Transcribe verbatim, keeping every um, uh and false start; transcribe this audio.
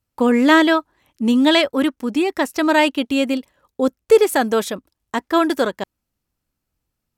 കൊള്ളാലോ! നിങ്ങളെ ഒരു പുതിയ കസ്റ്റമറായി കിട്ടിയതിൽ ഒത്തിരി സന്തോഷം. അക്കൗണ്ട് തുറക്കാം.